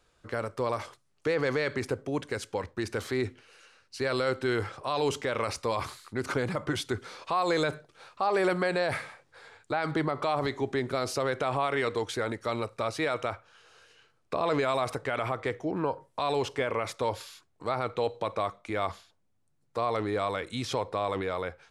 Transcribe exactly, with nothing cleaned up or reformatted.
Käydä tuolla double-u double-u double-u piste putkesport piste fi. Siellä löytyy aluskerrastoa. Nyt kun enää pysty hallille, hallille menee lämpimän kahvikupin kanssa vetää harjoituksia, niin kannattaa sieltä talvialasta käydä hakemaan kunnon aluskerrasto, vähän toppatakkia, talviale, iso talviale,